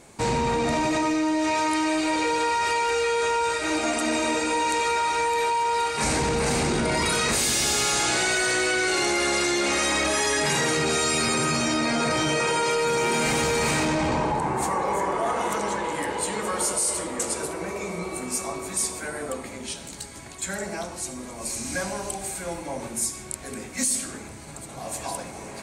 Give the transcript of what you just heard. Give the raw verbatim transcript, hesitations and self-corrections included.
Turning out some of the most memorable film moments in the history of Hollywood.